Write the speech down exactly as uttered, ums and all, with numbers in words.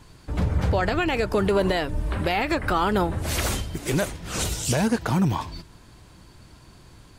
புடவை நகை கொண்டு வந்த பேக காணோம். என்ன பேக காணுமா?